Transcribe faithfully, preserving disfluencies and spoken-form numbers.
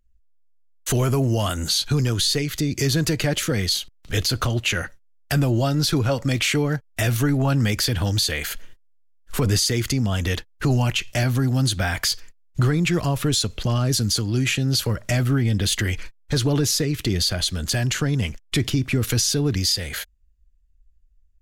For the ones who know safety isn't a catchphrase, it's a culture. And the ones who help make sure everyone makes it home safe. For the safety-minded who watch everyone's backs, Grainger offers supplies and solutions for every industry, as well as safety assessments and training to keep your facilities safe.